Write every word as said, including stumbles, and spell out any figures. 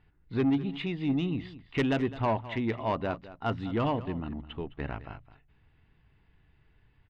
زندگی چیزی نیست که لب طاقچه عادت از یاد من و تو برود.